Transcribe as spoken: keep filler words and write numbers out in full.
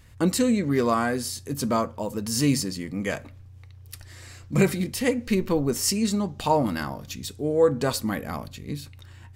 until you realize it's about all the diseases you can get. But if you take people with seasonal pollen allergies or dust mite allergies,